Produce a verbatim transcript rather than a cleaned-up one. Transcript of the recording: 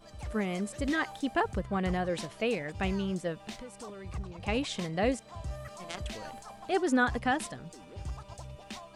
Friends did not keep up with one another's affairs by means of epistolary communication in those days. It was not the custom.